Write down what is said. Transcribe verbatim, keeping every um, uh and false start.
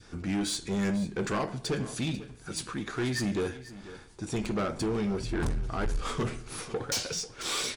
abuse and a drop of ten feet. That's pretty crazy to to think about doing with your iPhone four S.